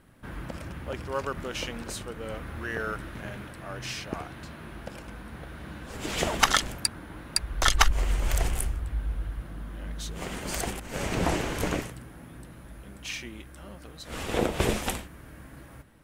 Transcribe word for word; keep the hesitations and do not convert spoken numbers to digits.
like the rubber bushings for the rear and our shot. Actually, let's see if I can cheat. Oh, those are